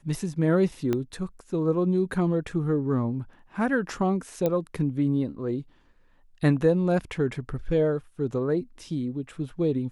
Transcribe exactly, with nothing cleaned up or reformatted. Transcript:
Missus Merrithew took the little newcomer to her room, had her trunk settled conveniently, and then left her to prepare for the late tea which was waiting